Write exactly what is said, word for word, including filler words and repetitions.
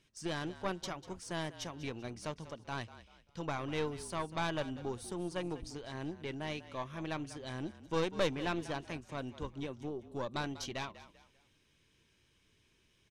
Dự án quan trọng quốc gia trọng điểm ngành giao thông vận tải. Thông báo nêu sau ba lần bổ sung danh mục dự án, đến nay có hai mươi lăm dự án với bảy mươi lăm dự án thành phần thuộc nhiệm vụ của Ban chỉ đạo.